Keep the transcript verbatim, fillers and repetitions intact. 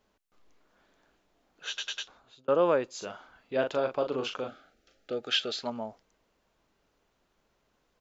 Здорово, Яйца. Я твоя подружка. Только что сломал.